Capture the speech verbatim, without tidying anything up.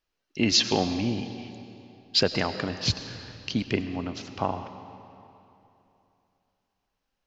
Is for me, said the alchemist, keeping one of the paw.